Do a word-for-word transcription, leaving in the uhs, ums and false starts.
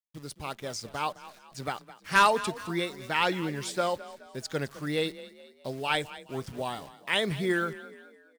what this podcast is about. It's about how to create value in yourself that's going to create a life worthwhile. I am here